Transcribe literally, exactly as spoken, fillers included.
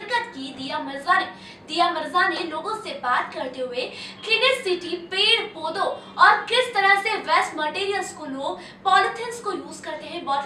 की दिया मिर्जा ने दिया मिर्जा ने लोगों से बात करते हुए क्लीनेस्ट सिटी पेड़ पौधों और किस तरह से वेस्ट मटेरियल्स को लोग पॉलिथीन्स को यूज करते हैं